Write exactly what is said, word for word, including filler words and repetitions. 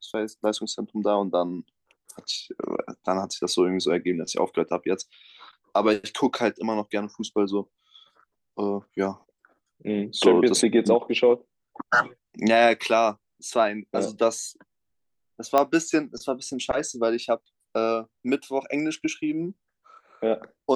das heißt Leistungszentrum da und dann hat, ich, dann hat sich das so irgendwie so ergeben, dass ich aufgehört habe jetzt. Aber ich gucke halt immer noch gerne Fußball so. Äh, ja. Mhm. So, Champions League jetzt auch geschaut? Ja, ja, klar. Es war ein, also ja. das, das war ein bisschen, das war ein bisschen scheiße, weil ich habe äh, Mittwoch Englisch geschrieben ja. und